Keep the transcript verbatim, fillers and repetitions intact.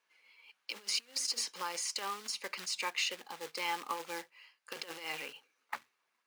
It was used to supply stones for construction of a dam over Godavari.